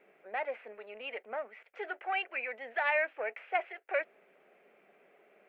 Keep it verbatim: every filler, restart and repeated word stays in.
medicine when you need it most, to the point where your desire for excessive per-